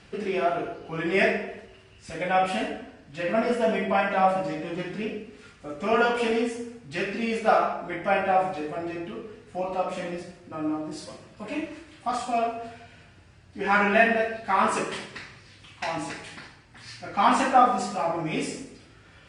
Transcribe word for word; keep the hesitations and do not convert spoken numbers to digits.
three are collinear. Second option, Z one is the midpoint of Z two, Z three. The third option is Z three is the midpoint of Z one, Z two. Fourth option is none of this one. Okay. First of all, you have to learn the concept. Concept. The concept of this problem is